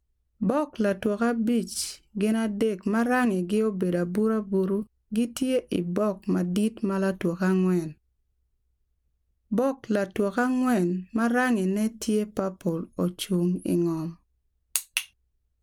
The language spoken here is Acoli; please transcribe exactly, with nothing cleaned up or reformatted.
Bok latuke abic gin adek ma rangigi obedo aburu aburu gitye i bok madit ma latuke angwen. Bok latuke angwen ma rangine tye papul ocung i ngom.